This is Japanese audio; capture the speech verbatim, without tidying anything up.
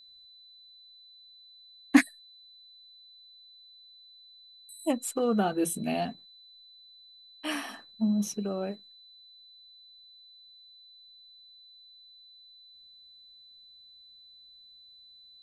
そうなんですね。面白い。